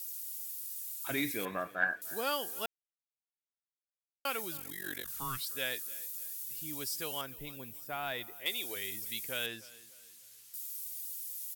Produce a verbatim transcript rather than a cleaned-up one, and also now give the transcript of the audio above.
How do you feel about that? Well, like, I thought it was weird at first that he was still on Penguin's side anyways, because